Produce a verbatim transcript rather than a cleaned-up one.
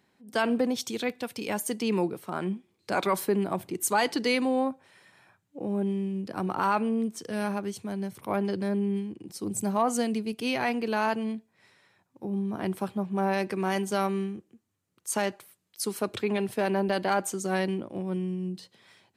Dann bin ich direkt auf die erste Demo gefahren. Daraufhin auf die zweite Demo. Und am Abend äh, habe ich meine Freundinnen zu uns nach Hause in die W G eingeladen, um einfach nochmal gemeinsam Zeit zu verbringen, füreinander da zu sein. Und